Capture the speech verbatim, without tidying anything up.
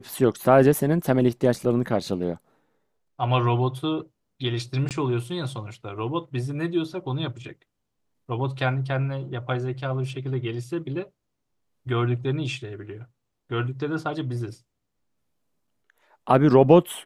yapısı yok. Sadece senin temel ihtiyaçlarını karşılıyor. Ama robotu geliştirmiş oluyorsun ya sonuçta. Robot bizi ne diyorsak onu yapacak. Robot kendi kendine yapay zekalı bir şekilde gelişse bile gördüklerini işleyebiliyor. Gördükleri de sadece biziz. Abi robot